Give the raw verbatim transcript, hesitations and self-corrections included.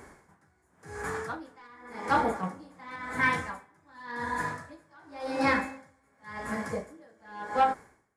có guitar có một cổng guitar, hai cổng uh, có dây nha, và mình chỉnh được uh, con